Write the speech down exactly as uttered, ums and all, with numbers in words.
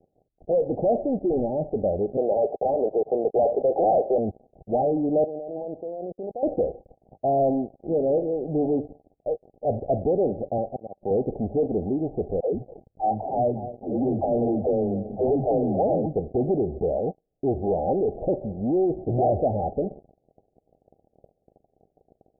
Well, the questions being asked about it in the House of Commons are from the Bloc Quebec Law, saying, why are you letting anyone say anything about this? Um, you know, there was a, a, a bit of uh, an uproar. The Conservative leadership race uh, had really finally saying, one, the bigoted bill is wrong. It took years for that to happen.